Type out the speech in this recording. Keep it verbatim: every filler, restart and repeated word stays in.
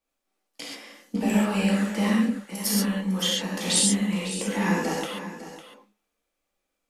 Berrogei urtean ez zuen musika tresnen egitura aldatu.